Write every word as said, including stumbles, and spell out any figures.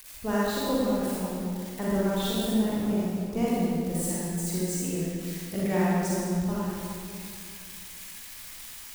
Flash of a waterfall and the rush of the night wind deadened the sounds to his ear, and drowsed on the plot.